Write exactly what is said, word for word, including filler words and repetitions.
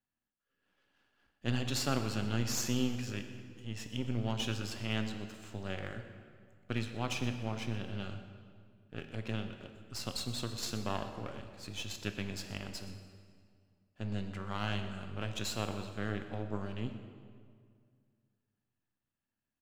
And I just thought it was a nice scene because he even washes his hands with flair, but he's watching it, washing it in a, again, some sort of symbolic way, because he's just dipping his hands in and then drying them. But I just thought it was very Oberon-y.